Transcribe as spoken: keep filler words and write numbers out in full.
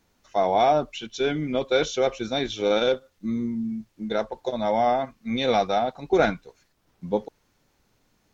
chwała, przy czym no też trzeba przyznać, że gra pokonała nie lada konkurentów, bo